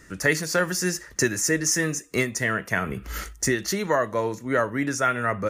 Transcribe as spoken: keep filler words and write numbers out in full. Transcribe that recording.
transportation services to the citizens in Tarrant County. To achieve our goals, we are redesigning our budget